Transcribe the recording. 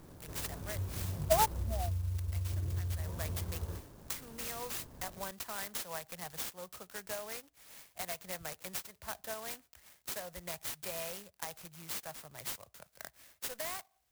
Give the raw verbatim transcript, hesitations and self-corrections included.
separate. Okay. And sometimes I like to make two meals at one time so I can have a slow cooker going and I can have my Instant Pot going. So the next day I could use stuff from my slow cooker. So that